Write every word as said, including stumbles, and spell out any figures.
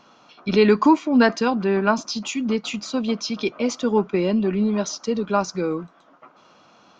Il est le cofondateur de l'Institut d'études soviétiques et est-européennes de l'université de Glasgow.